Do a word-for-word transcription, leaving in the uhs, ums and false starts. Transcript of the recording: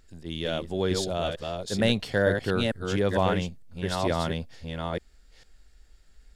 the uh, voice of uh, the main character, Giovanni Cristiani, you know.